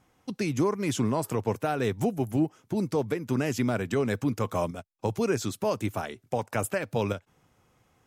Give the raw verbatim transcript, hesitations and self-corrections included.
tutti i giorni sul nostro portale w w w punto ventunesima regione punto com oppure su Spotify, Podcast Apple